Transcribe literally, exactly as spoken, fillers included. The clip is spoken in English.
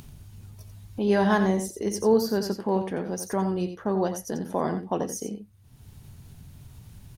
Iohannis is also a supporter of a strongly pro-Western foreign policy.